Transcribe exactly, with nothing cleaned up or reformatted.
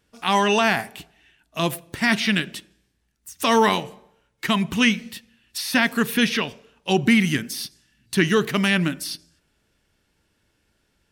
our lack of passionate, thorough, complete, sacrificial obedience to your commandments.